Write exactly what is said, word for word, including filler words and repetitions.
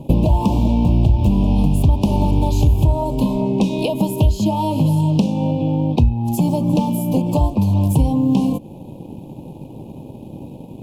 Смотрела наши фото, я возвращаюсь в девятнадцатый год, где мы